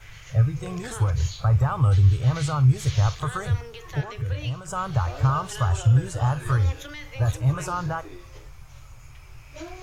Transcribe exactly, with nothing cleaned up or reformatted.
everything newsworthy by downloading the Amazon Music app for free. Or go to amazon dot com slash news ad free. That's Amazon dot com.